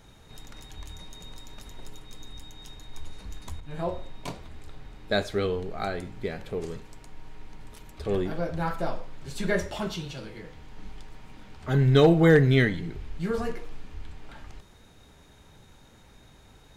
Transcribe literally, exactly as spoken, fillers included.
Help? That's real. I yeah, totally, totally. I got knocked out. There's two guys punching each other here. I'm nowhere near you. You're like.